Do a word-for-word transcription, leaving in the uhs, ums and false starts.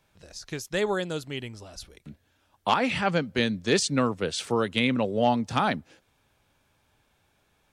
this? Because they were in those meetings last week. I haven't been this nervous for a game in a long time.